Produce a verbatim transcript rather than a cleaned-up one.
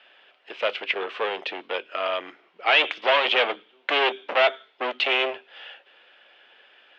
if that's what you're referring to. But um, I think as long as you have a good prep routine,